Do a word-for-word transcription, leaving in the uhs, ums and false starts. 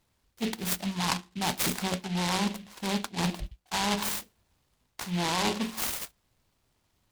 It is a ma- magical world filled with elves, dwarves,